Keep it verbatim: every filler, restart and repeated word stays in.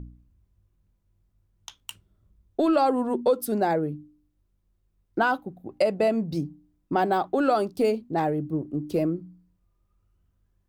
ụlọ ruru otu narị n'akụkụ ebe m bi, mana ụlọ nke narị bụ nke m.